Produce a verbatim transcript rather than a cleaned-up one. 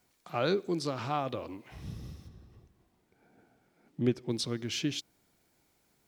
all unser Hadern mit unserer Geschichte